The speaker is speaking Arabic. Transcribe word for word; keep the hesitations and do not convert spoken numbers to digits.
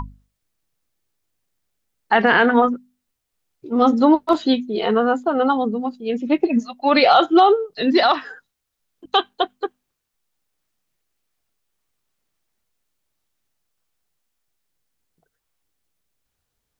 انا انا مص- مصدومه فيكي. انا حاسه ان انا مصدومه فيكي، انت فكرك ذكوري اصلا. انت اه.